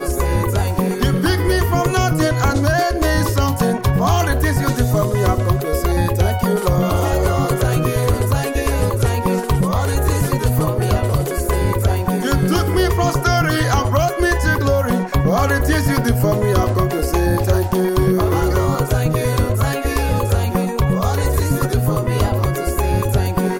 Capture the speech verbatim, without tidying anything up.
You picked me from nothing and made me something. For all the things you did for me, I've come to say thank you, Lord. Oh, thank you, thank you, thank you. For all the things you did for me, I've come to say thank you. You took me from story and brought me to glory. For all the things you did for me, I've come to say thank you. Oh, thank you, thank you, thank you. For all the things you did for me, I've come to say thank you.